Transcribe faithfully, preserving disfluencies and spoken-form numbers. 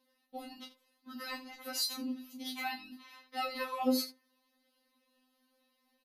Und man kann etwas tun, ich kann da wieder raus.